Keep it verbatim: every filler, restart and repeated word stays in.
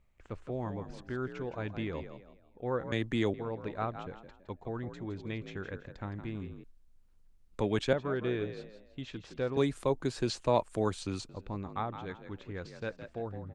the form of spiritual ideal, or it may be a worldly object, according to his nature at the time being. But whichever it is, he should steadily focus his thought forces upon the object which he has set before him.